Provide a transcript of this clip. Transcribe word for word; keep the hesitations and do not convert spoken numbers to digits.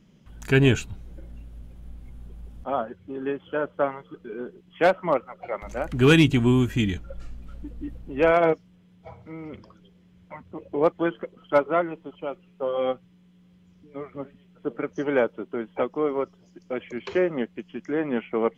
Конечно. А, или сейчас там... Сейчас можно прямо, да? Говорите, вы в эфире. Я... Вот вы сказали сейчас, что нужно сопротивляться. То есть такое вот ощущение, впечатление, что вот